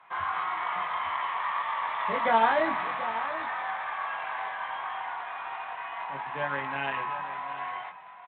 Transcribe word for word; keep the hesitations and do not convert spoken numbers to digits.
Hey guys. Hey guys. That's very nice.